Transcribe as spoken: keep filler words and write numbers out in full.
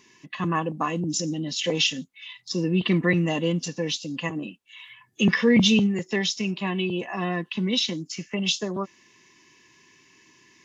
come out of Biden's administration so that we can bring that into Thurston County. Encouraging the Thurston County uh, Commission to finish their work